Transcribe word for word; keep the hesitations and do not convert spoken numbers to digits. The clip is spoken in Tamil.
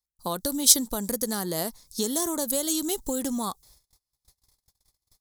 ஆட்டோமேஷன் பண்றதுனால எல்லாரோட வேலையுமே போயிடுமா?